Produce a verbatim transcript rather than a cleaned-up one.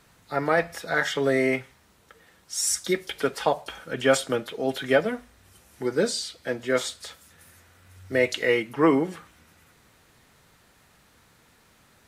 I might actually skip the top adjustment altogether with this and just make a groove